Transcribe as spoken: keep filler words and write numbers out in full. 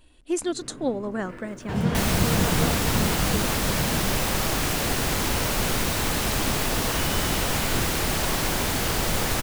He's not at all a well-bred young man.